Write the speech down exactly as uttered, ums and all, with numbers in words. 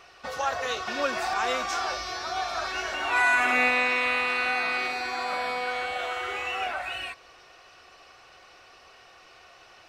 Foarte mulți aici.